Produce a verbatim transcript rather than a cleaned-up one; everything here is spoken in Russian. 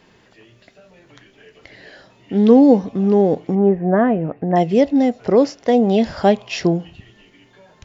ну ну не знаю наверное просто не хочу